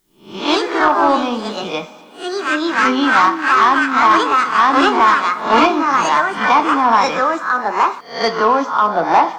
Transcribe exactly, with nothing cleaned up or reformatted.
The doors on the left. The doors on the left.